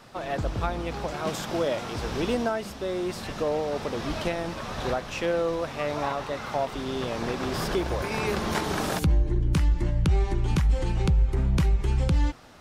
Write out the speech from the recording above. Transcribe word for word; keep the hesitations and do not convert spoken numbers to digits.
At the Pioneer Courthouse Square is a really nice space to go over the weekend to like chill, hang out, get coffee, and maybe skateboard.